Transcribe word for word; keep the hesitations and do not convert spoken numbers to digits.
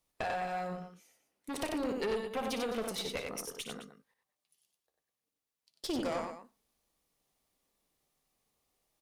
w takim prawdziwym procesie diagnostycznym. Kingo,